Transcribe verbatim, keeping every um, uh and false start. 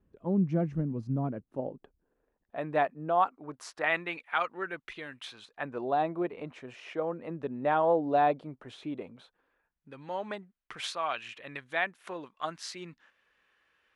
own judgment was not at fault, and that notwithstanding outward appearances and the languid interest shown in the now lagging proceedings, the moment presaged an event full of unseen